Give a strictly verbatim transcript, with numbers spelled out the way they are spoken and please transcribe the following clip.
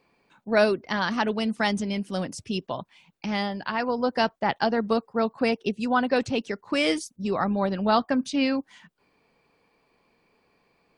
wrote uh, How to Win Friends and Influence People. And I will look up that other book real quick. If you want to go take your quiz, you are more than welcome to.